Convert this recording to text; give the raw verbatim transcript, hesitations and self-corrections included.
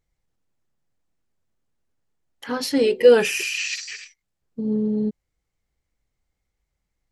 它是一个食，嗯，